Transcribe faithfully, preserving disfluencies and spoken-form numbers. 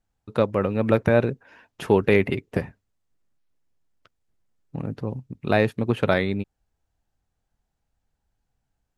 कब बढ़ोगे, अब लगता है यार छोटे ही ठीक थे। मैं तो लाइफ में कुछ रहा ही नहीं।